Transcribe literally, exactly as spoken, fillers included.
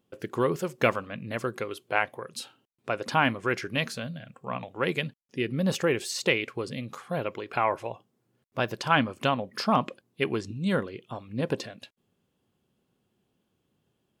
But the growth of government never goes backwards. By the time of Richard Nixon and Ronald Reagan, the administrative state was incredibly powerful. By the time of Donald Trump, it was nearly omnipotent.